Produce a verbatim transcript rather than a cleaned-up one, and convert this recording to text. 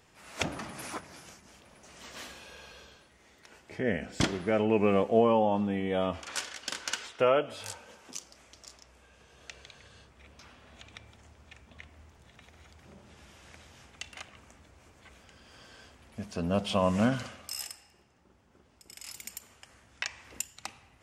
Okay, so we've got a little bit of oil on the uh, studs. Get the nuts on there.